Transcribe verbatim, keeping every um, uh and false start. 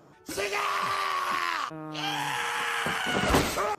Siga!